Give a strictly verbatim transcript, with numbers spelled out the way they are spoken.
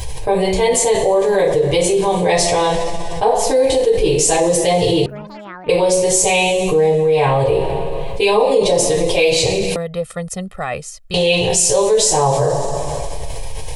From the ten cent order of the Busy Home restaurant, up through to the piece I was then eating, it was the same grim reality. The only justification for a difference in price being a silver salver